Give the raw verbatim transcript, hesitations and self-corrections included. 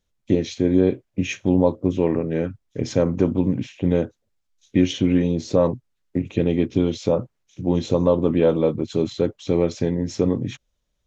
Gençleri iş bulmakta zorlanıyor. E sen bir de bunun üstüne bir sürü insan ülkene getirirsen bu insanlar da bir yerlerde çalışacak. Bu sefer senin insanın iş